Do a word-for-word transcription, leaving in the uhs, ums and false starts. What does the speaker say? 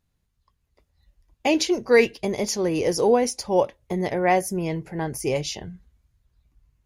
Ancient Greek in Italy is always taught in the Erasmian pronunciation.